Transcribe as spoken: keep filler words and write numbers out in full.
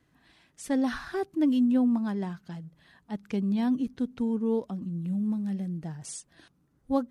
sa lahat ng inyong mga lakad at Kanyang ituturo ang inyong mga landas. Huwag